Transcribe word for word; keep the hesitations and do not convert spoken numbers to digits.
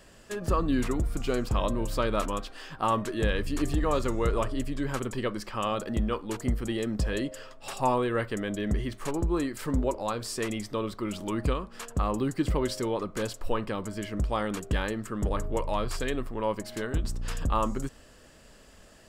It's unusual for James Harden, we'll say that much. Um, but yeah, if you, if you guys are like, if you do happen to pick up this card and you're not looking for the M T, highly recommend him. He's probably, from what I've seen, he's not as good as Luka. Uh, Luka's probably still like the best point guard position player in the game from like what I've seen and from what I've experienced. Um, but the